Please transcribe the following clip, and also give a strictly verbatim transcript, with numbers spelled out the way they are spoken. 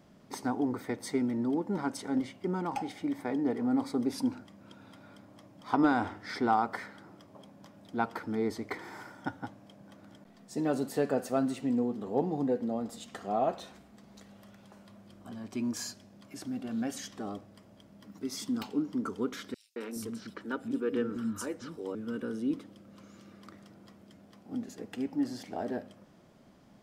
Jetzt nach ungefähr zehn Minuten hat sich eigentlich immer noch nicht viel verändert. Immer noch so ein bisschen Hammerschlag, lackmäßig. Sind also circa zwanzig Minuten rum, hundertneunzig Grad. Allerdings ist mir der Messstab ein bisschen nach unten gerutscht. Der hängt jetzt knapp über dem Heizrohr, wie man da sieht. Und das Ergebnis ist leider